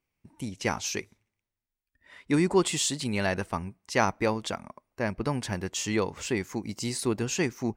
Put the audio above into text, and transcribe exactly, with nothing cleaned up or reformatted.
地价税。由于过去十几年来的房价飙涨，但不动产的持有税负以及所得税负